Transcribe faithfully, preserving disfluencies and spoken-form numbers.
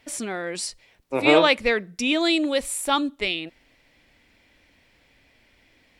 listeners mm-hmm. feel like they're dealing with something.